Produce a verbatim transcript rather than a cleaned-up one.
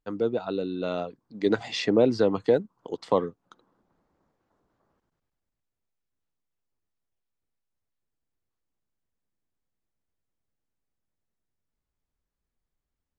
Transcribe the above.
امبابي على الجناح الشمال زي ما كان واتفرج.